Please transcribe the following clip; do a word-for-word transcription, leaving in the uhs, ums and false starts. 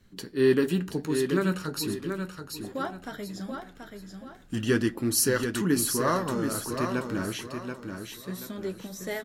Et la ville propose plein d'attractions. Quoi, par exemple, par exemple ? Il y a des concerts tous les soirs à côté de la plage. Ce sont des concerts